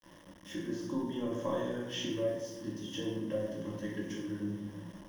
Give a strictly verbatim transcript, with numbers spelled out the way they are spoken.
Should the school be on fire, she writes, the teacher would like to protect the children.